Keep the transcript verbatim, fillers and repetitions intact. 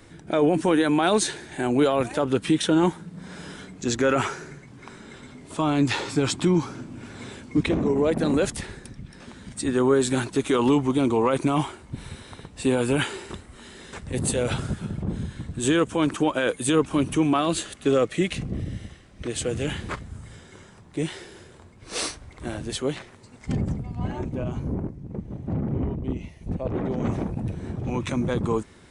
Uh, one point eight miles, and we are on top of the peaks right now. Just gotta find, there's two, we can go right and left. It's either way, it's gonna take you a loop. We're gonna go right now. See right there? It's uh, zero point two miles to the peak. This right there. Okay. Uh, this way. And uh, we will be probably going, when we come back, go